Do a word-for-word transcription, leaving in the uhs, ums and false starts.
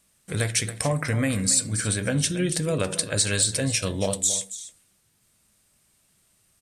Electric Park remains, which was eventually redeveloped as residential lots.